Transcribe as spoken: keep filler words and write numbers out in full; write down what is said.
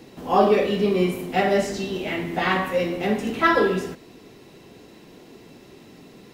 All you're eating is M S G and fats and empty calories.